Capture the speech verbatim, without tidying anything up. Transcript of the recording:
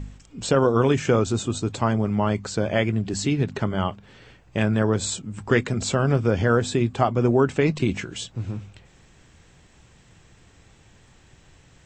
several early shows, this was the time when Mike's uh, Agony and Deceit had come out, and there was great concern of the heresy taught by the Word Faith teachers. Mm-hmm.